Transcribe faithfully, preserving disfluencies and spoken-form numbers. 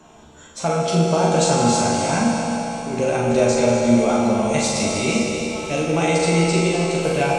Salam jumpa bersama saya Udara Amrias Garo S D dari rumah S D Cipinang Cepeda